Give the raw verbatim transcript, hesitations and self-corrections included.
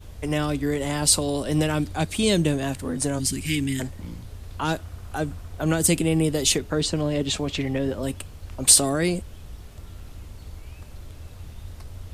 and now you're an asshole. And then I'm, I P M'd him afterwards, and I was like, hey, man, I, I, I'm not taking any of that shit personally. I just want you to know that, like, I'm sorry.